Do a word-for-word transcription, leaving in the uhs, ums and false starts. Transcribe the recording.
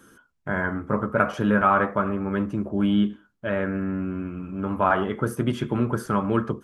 ehm, proprio per accelerare quando, nei momenti in cui ehm, non vai. E queste bici comunque sono molto